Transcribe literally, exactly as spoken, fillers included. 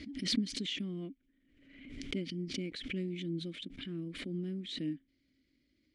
as Mister Sharp deadened the explosions of the powerful motor.